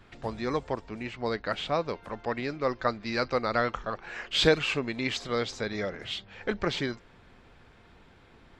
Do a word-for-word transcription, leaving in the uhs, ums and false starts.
respondió el oportunismo de Casado, proponiendo al candidato naranja ser su ministro de Exteriores. El presidente